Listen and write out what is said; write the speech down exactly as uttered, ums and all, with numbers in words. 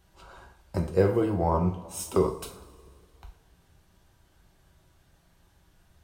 And everyone stood.